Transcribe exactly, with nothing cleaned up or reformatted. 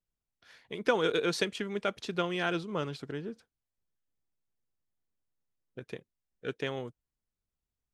Então, eu eu sempre tive muita aptidão em áreas humanas, tu acredita? Eu tenho eu tenho